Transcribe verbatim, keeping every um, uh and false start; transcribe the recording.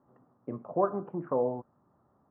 important controls